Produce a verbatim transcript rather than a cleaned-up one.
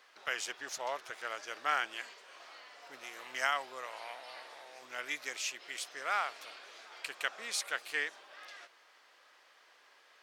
il paese più forte che è la Germania, quindi io mi auguro una leadership ispirata che capisca che